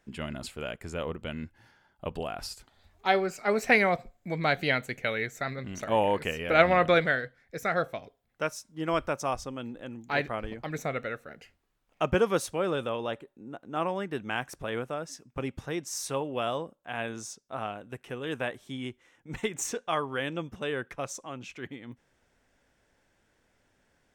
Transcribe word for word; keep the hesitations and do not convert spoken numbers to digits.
join us for that, because that would have been a blast. I was I was hanging out with my fiance Kelly, so I'm, I'm sorry. Oh, okay, yeah. But I don't yeah. want to blame her. It's not her fault. That's you know what? That's awesome, and and we're I, proud of you. I'm just not a better friend. A bit of a spoiler though, like n- not only did Max play with us, but he played so well as uh, the killer that he made our random player cuss on stream.